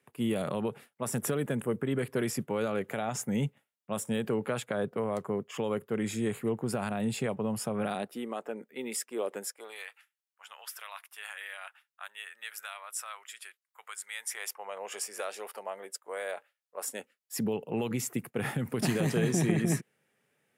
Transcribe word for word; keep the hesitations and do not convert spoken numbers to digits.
Lebo vlastne celý ten tvoj príbeh, ktorý si povedal, je krásny. Vlastne je to ukážka aj toho, ako človek, ktorý žije chvíľku v zahraničí a potom sa vráti, má ten iný skill a ten skill je možno ostré lakte, hej, a, a ne, nevzdávať sa. Určite kopec zmien si aj spomenul, že si zažil v tom Anglicku, hej, a vlastne si bol logistik pre počítače, si, si